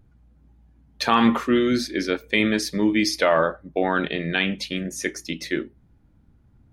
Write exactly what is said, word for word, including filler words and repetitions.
Tom Cruise is a famous movie star born in nineteen sixty-two.